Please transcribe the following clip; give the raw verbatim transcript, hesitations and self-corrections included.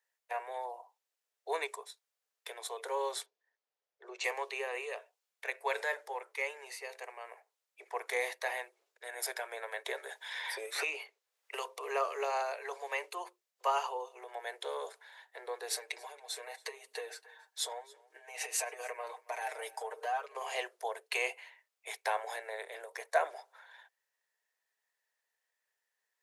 seamos únicos, que nosotros luchemos día a día. Recuerda el por qué iniciaste, hermano, y por qué estás en, en ese camino, ¿me entiendes? Sí. Sí, los, la, la, los momentos bajos, los momentos en donde sentimos emociones tristes son necesarios, hermanos, para recordarnos el por qué estamos en, el, en lo que estamos.